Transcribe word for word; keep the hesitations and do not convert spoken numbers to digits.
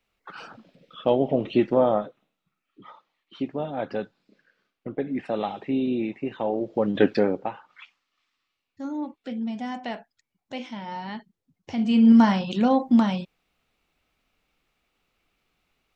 เขาก็คงคิดว่าคิดว่าอาจจะมันเป็นอิสระที่ที่เขาควรจะเจอปะก็เป็นไม่ได้แบบไปหาแผ่นดินใหม่โลกใหม่